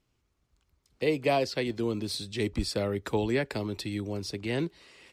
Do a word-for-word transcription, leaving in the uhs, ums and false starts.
Hey guys, how you doing? This is J P Sarikoliak coming to you once again.